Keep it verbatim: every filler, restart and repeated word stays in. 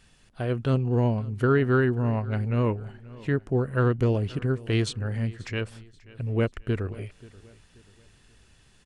I have done wrong, very, very wrong, I know. Here poor Arabella hid her face in her handkerchief and wept bitterly.